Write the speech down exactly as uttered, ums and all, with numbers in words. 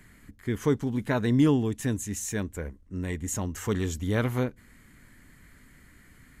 que foi publicado em mil oitocentos e sessenta na edição de Folhas de Erva.